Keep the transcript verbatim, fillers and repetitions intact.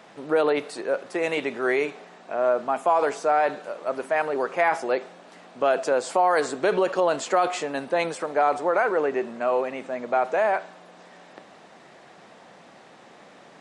really, to, uh, to any degree. Uh, my father's side of the family were Catholic, but as far as biblical instruction and things from God's Word, I really didn't know anything about that.